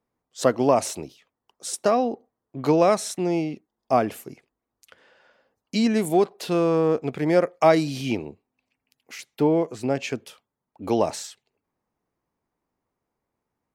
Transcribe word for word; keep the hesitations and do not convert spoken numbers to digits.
согласный стал гласный альфой. Или вот, например, айин. Что значит глас?